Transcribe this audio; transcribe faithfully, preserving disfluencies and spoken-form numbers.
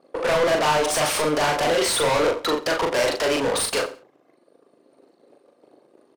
sopra una balsa affondata nel suolo tutta coperta di muschio.